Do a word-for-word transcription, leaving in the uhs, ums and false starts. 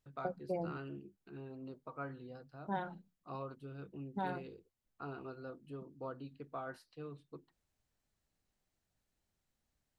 Okay. Pakistan अ, ने पकड़ लिया था। हाँ और जो है उनके हाँ। अ, मतलब जो बॉडी के पार्ट्स थे उसको